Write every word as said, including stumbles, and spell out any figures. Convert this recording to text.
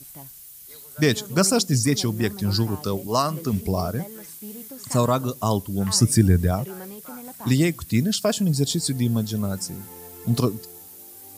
Deci, găsește zece obiecte în jurul tău la întâmplare sau roagă altul om să ți le dea, le iei cu tine și faci un exercițiu de imaginație.